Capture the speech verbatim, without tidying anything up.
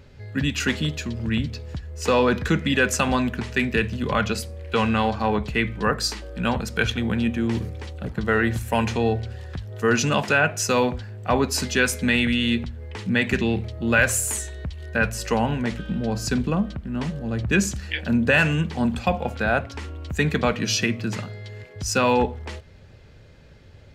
really tricky to read. So it could be that someone could think that you are just don't know how a cape works, you know, especially when you do like a very frontal version of that. So I would suggest maybe make it less that strong, make it more simpler, you know, more like this. Yeah. And then on top of that, think about your shape design. So